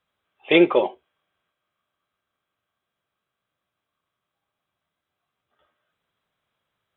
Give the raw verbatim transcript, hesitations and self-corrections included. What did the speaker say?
cinco,